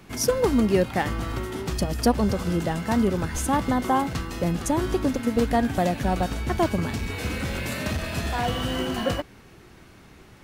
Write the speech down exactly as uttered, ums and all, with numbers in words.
Sungguh menggiurkan. Cocok untuk dihidangkan di rumah saat Natal dan cantik untuk diberikan kepada kerabat atau teman.